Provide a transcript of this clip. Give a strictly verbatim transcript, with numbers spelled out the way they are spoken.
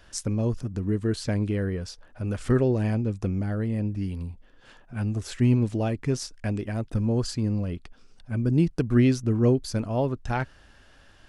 It's the mouth of the river Sangarius, and the fertile land of the Mariandini, and the stream of Lycus, and the Anthemosian lake, and beneath the breeze the ropes and all the tack